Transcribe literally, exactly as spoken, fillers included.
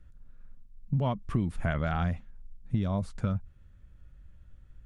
"What proof have I?" he asked her.